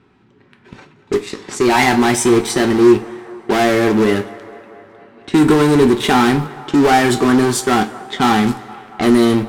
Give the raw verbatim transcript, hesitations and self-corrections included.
Which, see, I have my C H seventy wired with two going into the chime, two wires going to the chime, and then